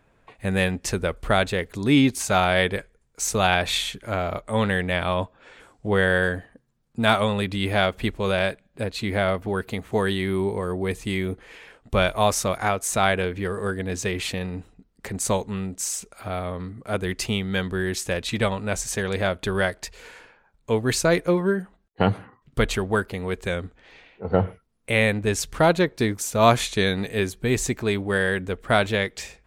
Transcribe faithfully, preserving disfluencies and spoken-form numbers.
And then to the project lead side slash uh, owner now, where not only do you have people that, that you have working for you or with you, but also outside of your organization, consultants, um, other team members that you don't necessarily have direct oversight over, huh? but you're working with them. Okay. And this project exhaustion is basically where the project